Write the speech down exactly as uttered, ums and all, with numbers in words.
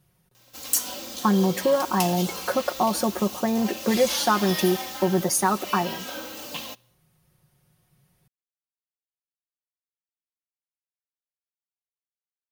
On Motuara Island, Cook also proclaimed British sovereignty over the South Island.